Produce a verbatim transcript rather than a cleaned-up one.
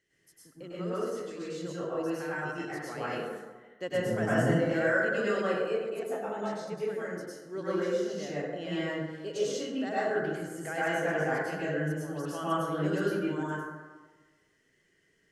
In most situations, you'll always have the ex-wife that's present there. You know, like it, it's a much different relationship, and it, it should be better because this guy's got his act together and he's more responsible and he knows what he wants.